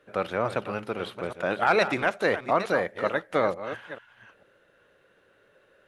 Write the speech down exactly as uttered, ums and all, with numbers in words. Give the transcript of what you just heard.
catorce, vamos a poner tu respuesta. ¡Ah, le atinaste! once, correcto.